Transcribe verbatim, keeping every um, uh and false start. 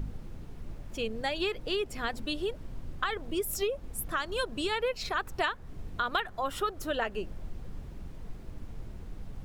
চেন্নাইয়ের এই ঝাঁঝবিহীন আর বিশ্রী স্থানীয় বিয়ারের স্বাদটা আমার অসহ্য লাগে।